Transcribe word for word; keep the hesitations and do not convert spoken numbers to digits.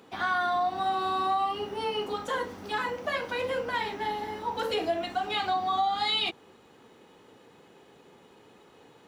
เอามึงกูจัดงานแต่งไปถึงไหนแล้วกูเสียเงินไปตั้งเยอะนะเว้ย